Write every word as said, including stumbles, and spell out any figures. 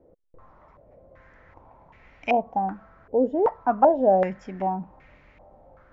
Это уже обожаю тебя.